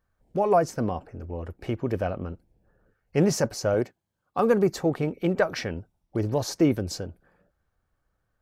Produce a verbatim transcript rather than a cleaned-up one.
What lights them up in the world of people development? In this episode, I'm going to be talking induction with Ross Stevenson.